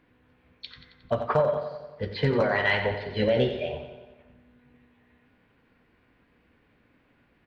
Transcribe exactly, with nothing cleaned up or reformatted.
Of course, the two are unable to do anything.